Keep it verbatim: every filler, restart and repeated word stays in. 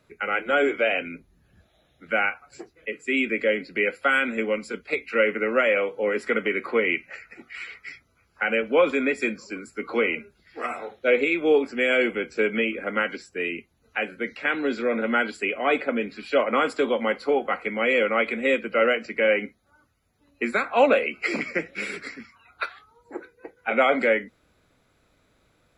And I know then that it's either going to be a fan who wants a picture over the rail or it's going to be the Queen. And it was, in this instance, the Queen. Wow. So he walked me over to meet Her Majesty. As the cameras are on Her Majesty, I come into shot, and I've still got my talk back in my ear, and I can hear the director going, "Is that Ollie?" And I'm going,